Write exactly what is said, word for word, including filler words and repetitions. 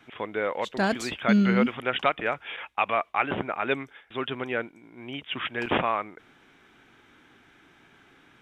von der Ordnungswidrigkeitenbehörde von der Stadt, ja. Aber alles in allem sollte man ja nie zu schnell fahren.